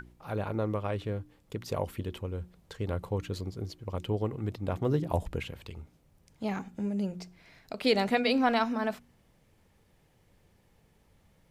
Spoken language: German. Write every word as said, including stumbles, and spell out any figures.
alle anderen Bereiche gibt es ja auch viele tolle Trainer, Coaches und Inspiratoren und mit denen darf man sich auch beschäftigen. Ja, unbedingt. Okay, dann können wir irgendwann ja auch mal eine